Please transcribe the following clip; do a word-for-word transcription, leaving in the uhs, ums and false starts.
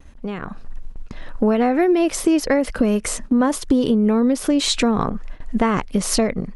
Now, whatever makes these earthquakes must be enormously strong, that is certain.